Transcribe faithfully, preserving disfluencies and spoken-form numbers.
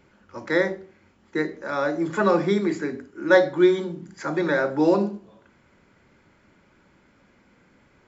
Okay, that uh, in front of him is the light green, something like a bone.